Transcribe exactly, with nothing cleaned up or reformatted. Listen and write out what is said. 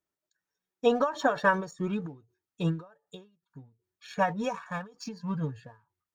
انگار چهارشنبه سوری بود، انگار عید بود، شبیه همه چیز بود اون شب.